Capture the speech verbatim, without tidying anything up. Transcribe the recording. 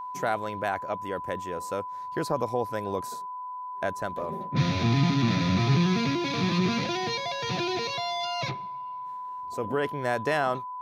traveling back up the arpeggio. So here's how the whole thing looks at tempo. So breaking that down,